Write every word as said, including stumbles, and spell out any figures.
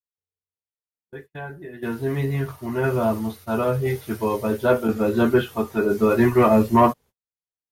فکر کردی اجازه میدیم خونه و مستراحی که با وجب وجبش خاطره داریم رو از ما ببری